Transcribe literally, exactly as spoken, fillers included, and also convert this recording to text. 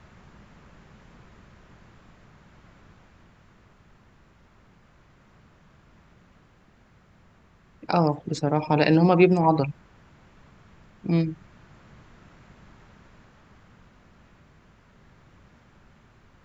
اه بصراحة لأن هما بيبنوا عضل. مم.